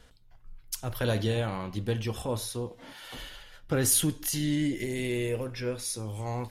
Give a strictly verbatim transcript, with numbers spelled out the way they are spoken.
Après la guerre, hein, Di Belgiojoso, Presutti et Rogers rentrent